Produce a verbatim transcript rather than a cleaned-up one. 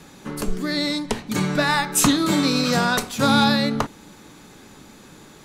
to bring you back to me. I've tried.